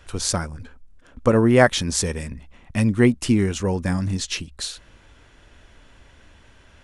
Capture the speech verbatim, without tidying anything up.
'Twas silent, but a reaction set in, and great tears rolled down his cheeks.